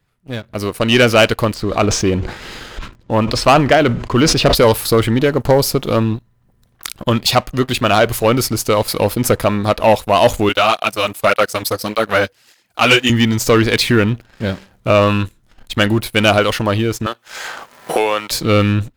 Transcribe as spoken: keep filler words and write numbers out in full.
Ja. Also von jeder Seite konntest du alles sehen. Und das war eine geile Kulisse. Ich habe es ja auf Social Media gepostet. Ähm, und ich habe wirklich meine halbe Freundesliste auf, auf Instagram hat auch, war auch wohl da. Also an Freitag, Samstag, Sonntag, weil alle irgendwie in den Stories Ed Sheeran. Ja. Ähm, ich meine, gut, wenn er halt auch schon mal hier ist, ne? Und ähm,